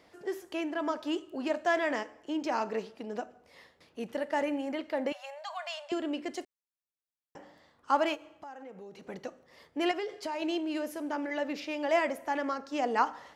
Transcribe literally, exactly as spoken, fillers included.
കേന്ദ്രമാക്കി ഉയർത്താനാണ് ഇന്ത്യ ആഗ്രഹിക്കുന്നത്. ഇത്തരക്കാരെ നേരിൽ കണ്ട് എന്തുകൊണ്ട് ഇന്ത്യ ഒരു മികച്ച അവരെ പറഞ്ഞ് ബോധ്യപ്പെടുത്തും. നിലവിൽ ചൈനയും യു എസും തമ്മിലുള്ള വിഷയങ്ങളെ അടിസ്ഥാനമാക്കിയല്ല